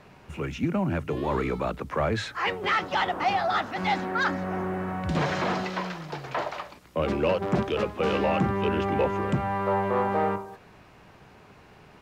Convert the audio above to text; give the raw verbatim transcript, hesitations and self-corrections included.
Please, you don't have to worry about the price. I'm not gonna pay a lot for this, huh? I'm not gonna pay a lot for this muffler.